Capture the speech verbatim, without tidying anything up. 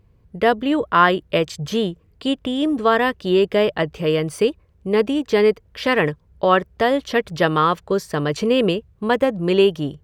W I H G की team द्वारा किए गए अध्ययन से नदी जनित क्षरण और तलछट जमाव को समझने में मदद मिलेगी।